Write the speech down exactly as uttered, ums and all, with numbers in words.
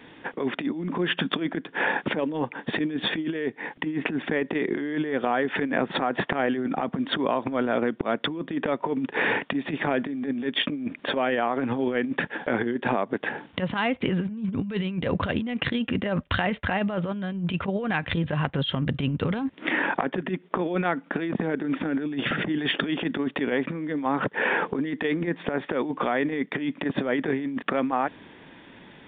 auf die Unkosten drückt. Ferner sind es viele Dieselfette, Öle, Reifen, Ersatzteile und ab und zu auch mal eine Reparatur, die da kommt, die sich halt in den letzten zwei Jahren horrend erhöht haben. Das heißt, es ist nicht unbedingt der Ukraine-Krieg der Preistreiber, sondern die Corona-Krise hat es schon bedingt, oder? Also die Corona-Krise hat uns natürlich viele Striche durch die Rechnung gemacht und ich denke jetzt, dass der Ukraine-Krieg das weiterhin dramatisch